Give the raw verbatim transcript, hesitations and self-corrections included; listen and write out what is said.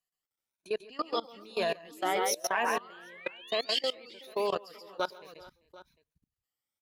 The appeal of Nia resides primarily in the potential for fraud to fluff it.